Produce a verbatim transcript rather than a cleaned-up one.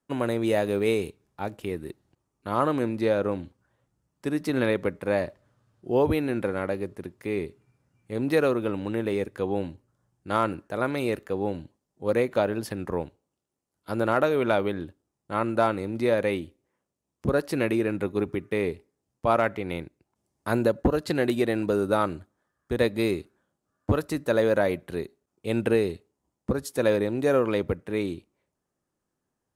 மனைவியாகவே ஆக்கியது. நானும் எம்ஜிஆரும் திருச்சியில் நடைபெற்ற ஓவியன் என்ற நாடகத்திற்கு எம்ஜிஆர் அவர்கள் முன்னிலை ஏற்கவும் நான் தலைமை ஏற்கவும் ஒரே காரில் சென்றோம். அந்த நாடக விழாவில் நான் தான் எம்ஜிஆரை புரட்சி நடிகர் என்று குறிப்பிட்டு பாராட்டினேன். அந்த புரட்சி நடிகர் என்பதுதான் பிறகு புரட்சி தலைவராயிற்று என்று புரட்சி தலைவர் எம்ஜிஆர் அவர்களை பற்றி